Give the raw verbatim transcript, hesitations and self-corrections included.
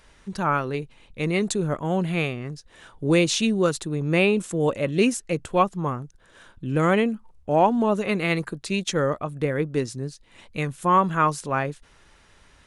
entirely and into her own hands, where she was to remain for at least a twelfth month, learning all Mother and Annie could teach her of dairy business and farmhouse life.